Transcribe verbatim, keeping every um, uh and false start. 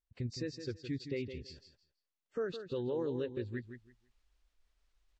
consists of two stages. First, the lower lip is re